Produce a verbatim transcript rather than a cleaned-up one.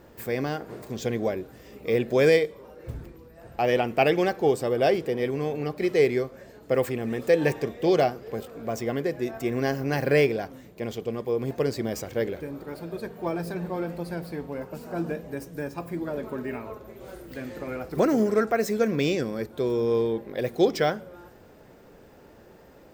FEMA funciona igual. Él puede adelantar algunas cosas, ¿verdad? Y tener uno, unos criterios, pero finalmente la estructura, pues básicamente t- tiene unas una reglas que nosotros no podemos ir por encima de esas reglas. Dentro de eso, entonces, ¿cuál es el rol, entonces, si podías pasar de, de, de esa figura del coordinador dentro de la estructura? Bueno, es un rol parecido al mío. Esto, él escucha,